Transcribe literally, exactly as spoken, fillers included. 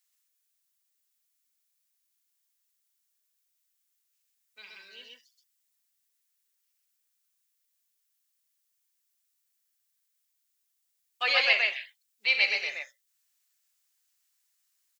Ujú. Oye, a ver, dime, dime.